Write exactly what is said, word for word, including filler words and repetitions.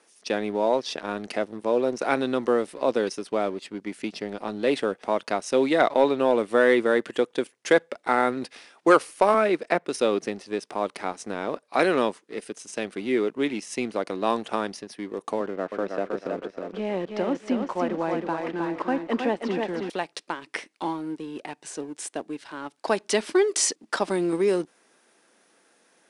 Jenny Walsh and Kevin Volans, and a number of others as well, which we'll be featuring on later podcasts. So yeah, all in all, a very, very productive trip, and we're five episodes into this podcast now. I don't know if, if it's the same for you. It really seems like a long time since we recorded our first episode. Yeah, it does yeah, seem quite a while back, and I'm quite interested to reflect back on the episodes that we've had. Quite different, covering real